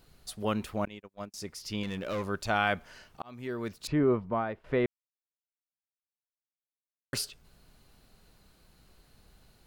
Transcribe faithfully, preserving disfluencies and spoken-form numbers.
It's one twenty to one sixteen in overtime. I'm here with two of my favorite. First,